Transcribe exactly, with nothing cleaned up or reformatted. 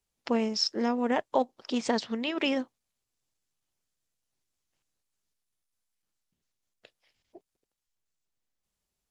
pues laboral o quizás un híbrido.